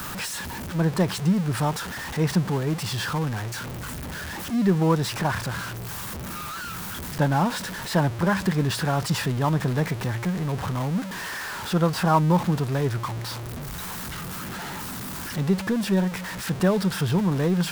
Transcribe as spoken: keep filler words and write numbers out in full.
maar de tekst die het bevat heeft een poëtische schoonheid. Ieder woord is krachtig. Daarnaast zijn er prachtige illustraties van Janneke Lekkerkerker in opgenomen, zodat het verhaal nog meer tot leven komt. In dit kunstwerk vertelt het verzonnen levensverhaal